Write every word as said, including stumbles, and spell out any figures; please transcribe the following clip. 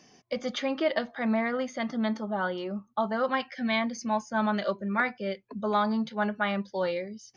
It's a trinket of primarily sentimental value, although it might command a small sum on the open market, belonging to one of my employers.